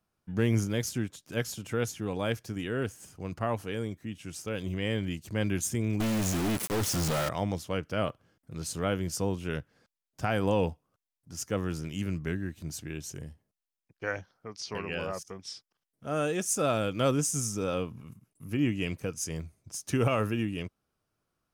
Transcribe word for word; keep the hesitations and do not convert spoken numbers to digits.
brings an extra extraterrestrial life to the Earth. When powerful alien creatures threaten humanity, Commander Sing Lee's elite forces are almost wiped out, and the surviving soldier Tai Lo discovers an even bigger conspiracy. Okay, that's sort I of guess. what happens. Uh, it's uh no, this is a video game cutscene. It's a two-hour video game.